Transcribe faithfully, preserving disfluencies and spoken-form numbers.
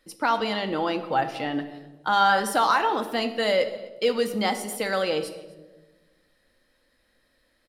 It's probably an annoying question. Uh, so I don't think that it was necessarily a